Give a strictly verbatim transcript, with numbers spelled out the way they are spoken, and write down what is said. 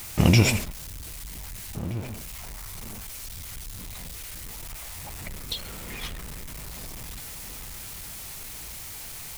No, giusto. No, giusto.